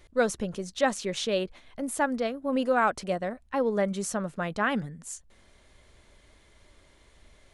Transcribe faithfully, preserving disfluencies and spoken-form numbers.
Rose pink is just your shade, and someday, when we go out together, I will lend you some of my diamonds.